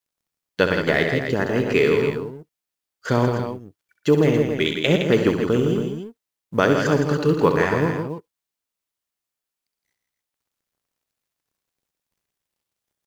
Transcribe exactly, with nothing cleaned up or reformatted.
Tôi phải giải thích cho anh ấy kiểu: không, chúng em bị ép phải dùng ví, bởi không có túi quần áo.